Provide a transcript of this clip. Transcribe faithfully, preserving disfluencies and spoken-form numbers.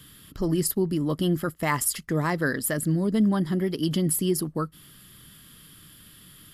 Police will be looking for fast drivers as more than one hundred agencies work